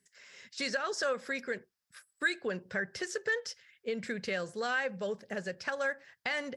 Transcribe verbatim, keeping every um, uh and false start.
She's also a frequent frequent participant in True Tales Live, both as a teller and